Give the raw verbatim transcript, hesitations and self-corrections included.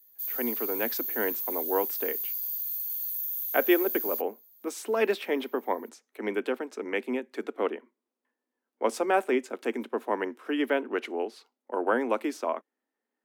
training for their next appearance on the world stage. At the Olympic level, the slightest change in performance can mean the difference in making it to the podium. While some athletes have taken to performing pre-event rituals or wearing lucky socks,